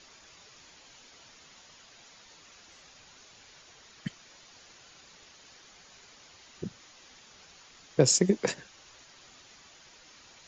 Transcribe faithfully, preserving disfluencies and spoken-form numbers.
بس كده.